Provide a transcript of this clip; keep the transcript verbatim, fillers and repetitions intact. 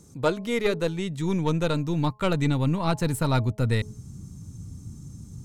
ಬಲ್ಗೇರಿಯಾದಲ್ಲಿ June ಒಂದರಂದು ಮಕ್ಕಳ ದಿನವನ್ನು ಆಚರಿಸಲಾಗುತ್ತದೆ.